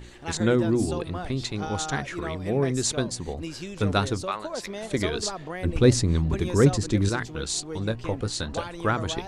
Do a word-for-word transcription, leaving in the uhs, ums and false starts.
There's no rule in painting or statuary more indispensable than that of balancing figures and placing them with the greatest exactness on their proper center of gravity.